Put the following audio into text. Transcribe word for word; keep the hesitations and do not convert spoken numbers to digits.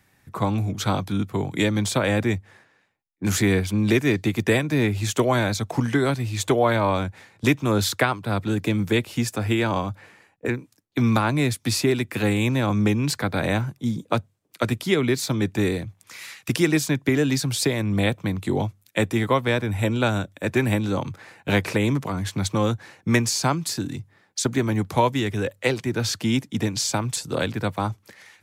kongehus har at byde på, jamen så er det, nu siger jeg, sådan lidt dekadente historier, altså kulørte historier, og lidt noget skam, der er blevet gemt væk, hister her, og øh, mange specielle grene og mennesker, der er i. Og, og det giver jo lidt som et, øh, det giver lidt sådan et billede, ligesom serien Mad Men gjorde, at det kan godt være, at den handler, at den handlede om reklamebranchen og sådan noget, men samtidig, så bliver man jo påvirket af alt det, der skete i den samtid, og alt det, der var.